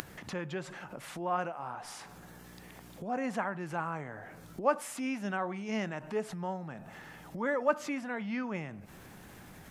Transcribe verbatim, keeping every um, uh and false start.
to just flood us. What is our desire? What season are we in at this moment? Where, what season are you in?